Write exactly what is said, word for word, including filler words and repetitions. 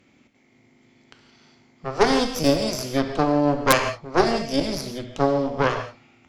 Выйди из ютуба, выйди из ютуба.